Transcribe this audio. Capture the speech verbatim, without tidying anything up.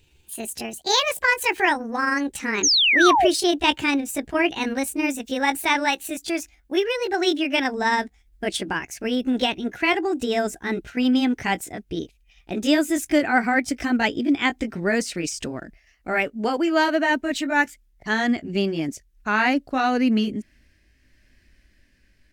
sisters, and a sponsor for a long time. We appreciate that kind of support, and listeners, if you love Satellite Sisters, we really believe you're going to love ButcherBox, where you can get incredible deals on premium cuts of beef. And deals this good are hard to come by even at the grocery store. All right, what we love about ButcherBox, convenience, high quality meat and